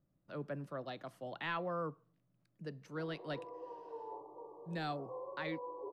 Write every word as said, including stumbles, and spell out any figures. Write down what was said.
open for like a full hour. The drilling, like, no, I